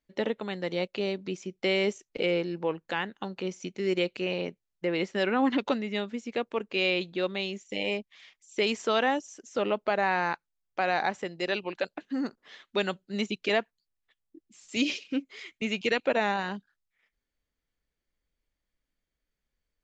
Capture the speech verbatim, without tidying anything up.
te recomendaría que visites el volcán, aunque sí te diría que deberías tener una buena condición física porque yo me hice seis horas solo para, para ascender al volcán. Bueno, ni siquiera, sí, ni siquiera para,